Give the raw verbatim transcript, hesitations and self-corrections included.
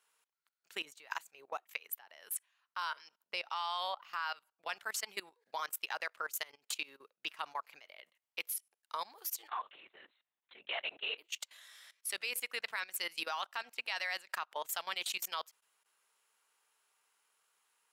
please do ask me what phase that is. Um, they all have one person who wants the other person to become more committed. It's almost in all cases to get engaged. So basically the premise is you all come together as a couple, someone issues an ultimatum.